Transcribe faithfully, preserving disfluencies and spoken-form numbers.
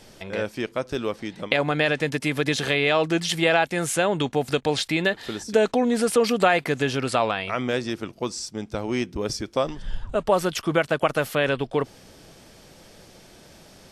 É uma mera tentativa de Israel de desviar a atenção do povo da Palestina da colonização judaica de Jerusalém. Após a descoberta quarta-feira do corpo